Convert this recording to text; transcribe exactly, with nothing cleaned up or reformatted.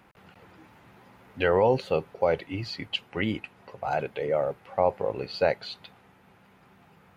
They are also quite easy to breed provided they are properly sexed.